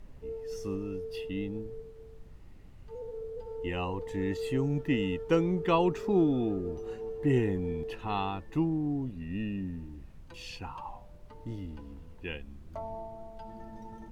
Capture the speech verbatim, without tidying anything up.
思亲。遥知兄弟登高处，遍插茱萸少一人。